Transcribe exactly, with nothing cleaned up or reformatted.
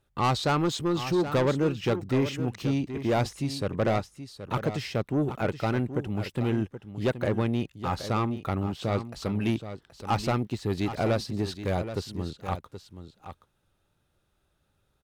آسامس منٛز چھُ گورنر جگدیش مُکھی ریاستی سربراہ اکھ ہتھ شتۄہُ ارکانن پٮ۪ٹھ مشتمل یک ایوانی آسام قونوٗن ساز اسمبلی تہٕ آسام کِس وزیر اعلیٰ سٕنٛدِس قیادتس منٛز اکھ